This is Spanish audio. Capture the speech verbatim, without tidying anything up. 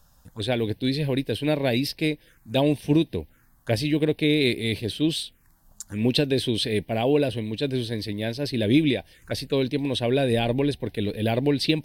O sea, lo que tú dices ahorita, es una raíz que da un fruto. Casi yo creo que eh, Jesús, en muchas de sus eh, parábolas o en muchas de sus enseñanzas y la Biblia, casi todo el tiempo nos habla de árboles, porque lo, el árbol siempre